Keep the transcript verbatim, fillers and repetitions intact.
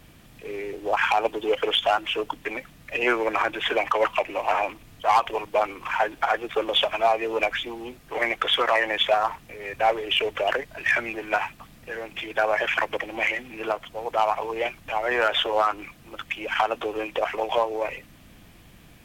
وحالة دوا فلسطين شو قدمي أيوة هذا السلام كبر قبله ساعات والبان حاجة ولا صحنا هذه ونكسين وين كسر عيني ساعة دعوة شو كاري الحمد لله runtii dhaawacyo fara badan ma hayn ilaa todoba dhaawac weeyaan dhaawacyadaas oo aan markii xaaladooda inta wax loo qabo waaye